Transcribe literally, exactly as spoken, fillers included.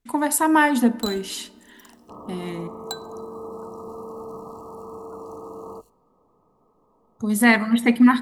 conversar mais depois. É, pois é, vamos ter que marcar.